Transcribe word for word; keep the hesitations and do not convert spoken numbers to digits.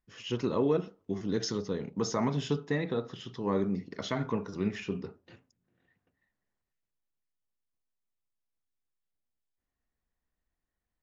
في الشوط الاول وفي الاكسترا تايم، بس عامه الشوط التاني كان اكتر شوط هو عجبني فيه عشان احنا كنا كسبانين في الشوط ده.